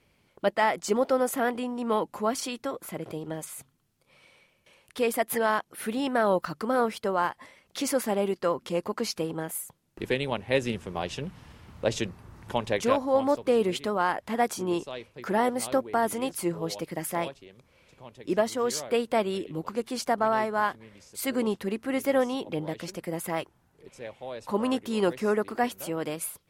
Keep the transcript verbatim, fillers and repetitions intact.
また地元の山林にも詳しいとされています。警察はフリーマンをかくまう人は起訴されると警告しています。情報を持っている人は直ちにクライムストッパーズに通報してください。居場所を知っていたり目撃した場合はすぐにトリプルゼロに連絡してください。コミュニティの協力が必要です。